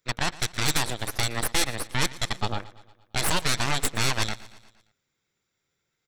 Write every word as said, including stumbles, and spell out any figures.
ja praktika igasuguste investeerimisprojektide puhul ei sobi kahjuks näoväli.